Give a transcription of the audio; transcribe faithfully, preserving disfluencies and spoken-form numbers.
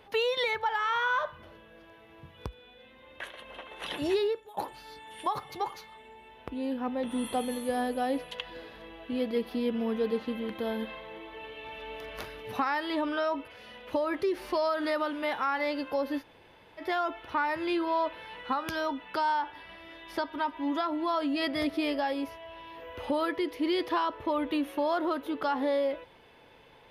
Pilih balap. ये box box box ये हमें जूता मिल गया है गाइस। ये देखिए मोजा, देखिए जूता है। फाइनली हम लोग चौवालीस लेवल में आने की कोशिश करते हैं और फाइनली वो हम लोग का सपना पूरा हुआ। और ये देखिए गाइस, तैंतालीस था चौवालीस हो चुका है।